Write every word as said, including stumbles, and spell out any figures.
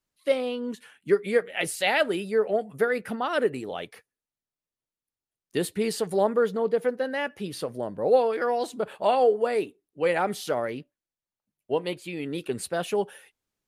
things. You're, you're sadly, you're very commodity-like. This piece of lumber is no different than that piece of lumber. Oh, you're also, oh, wait, wait, I'm sorry. What makes you unique and special?